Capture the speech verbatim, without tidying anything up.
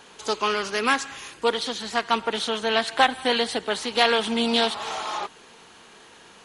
con los demás, por eso se sacan presos de las cárceles, se persigue a los niños